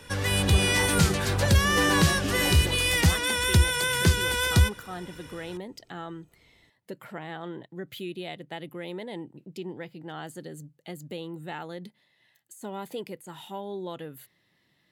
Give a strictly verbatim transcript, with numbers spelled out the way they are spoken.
Some kind of agreement. Um, the Crown repudiated that agreement and didn't recognise it as as being valid. So I think it's a whole lot of